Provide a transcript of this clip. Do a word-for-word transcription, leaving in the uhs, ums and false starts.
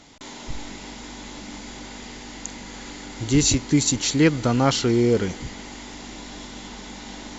десять тысяч лет до нашей эры